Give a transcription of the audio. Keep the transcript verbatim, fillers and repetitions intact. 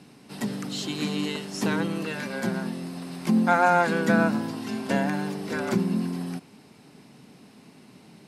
She is under. I love that girl.